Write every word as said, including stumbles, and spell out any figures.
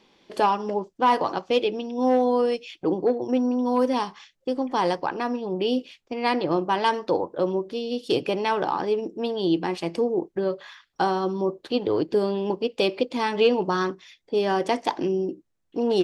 chọn một vài quán cà phê để mình ngồi đúng gu của mình mình ngồi thôi à, chứ không phải là quán nào mình cũng đi. Thế nên ra nếu mà bạn làm tốt ở một cái khía cạnh nào đó thì mình nghĩ bạn sẽ thu hút được ờ, một cái đối tượng, một cái tệp khách hàng riêng của bạn. Thì ờ, chắc chắn mình nghĩ